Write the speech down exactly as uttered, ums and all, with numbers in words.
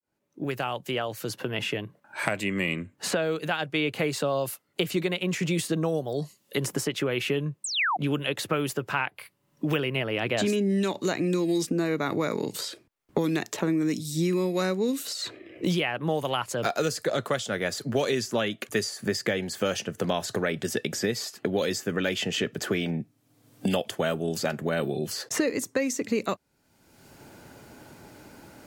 without the alpha's permission. How do you mean? So that'd be a case of, if you're going to introduce the normal into the situation, you wouldn't expose the pack willy-nilly, I guess. Do you mean not letting normals know about werewolves? Or not telling them that you are werewolves? Yeah, more the latter. Uh, that's a question, I guess. What is, like, this this game's version of the Masquerade? Does it exist? What is the relationship between not werewolves and werewolves? So it's basically up